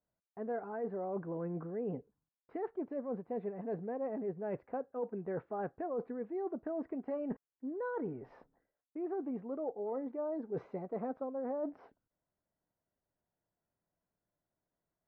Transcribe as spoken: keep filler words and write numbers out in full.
and their eyes are all glowing green. Tiff gets everyone's attention, and as Meta and his knights cut open their five pillows to reveal the pillows contain Naughties. These are these little orange guys with Santa hats on their heads.